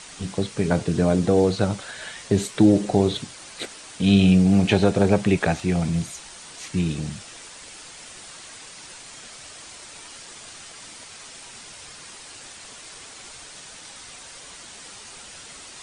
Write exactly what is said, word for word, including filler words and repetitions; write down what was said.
técnicos, pegantes de baldosa, estucos y muchas otras aplicaciones. Sí,